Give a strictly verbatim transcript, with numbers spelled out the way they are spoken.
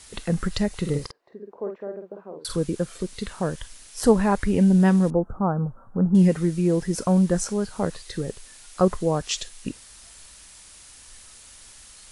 and protected it to the courtyard of the house where the afflicted heart, so happy in the memorable time when he had revealed his own desolate heart to it, outwatched the